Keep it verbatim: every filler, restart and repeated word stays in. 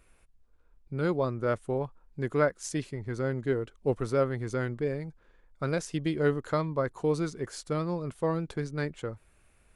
No one, therefore, neglects seeking his own good or preserving his own being, unless he be overcome by causes external and foreign to his nature.